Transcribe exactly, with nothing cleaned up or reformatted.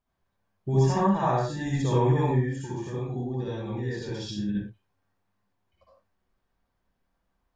谷仓塔是一种用于储存谷物的农业设施。